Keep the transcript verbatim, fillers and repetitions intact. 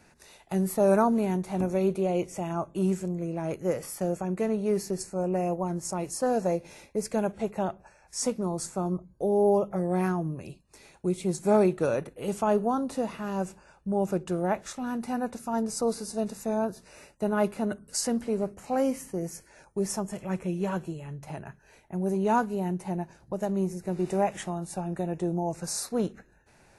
And so an Omni antenna radiates out evenly like this. So if I'm going to use this for a layer one site survey, it's going to pick up signals from all around me, which is very good. If I want to have more of a directional antenna to find the sources of interference, then I can simply replace this with something like a Yagi antenna. And with a Yagi antenna, what that means is going to be directional, and so I'm going to do more of a sweep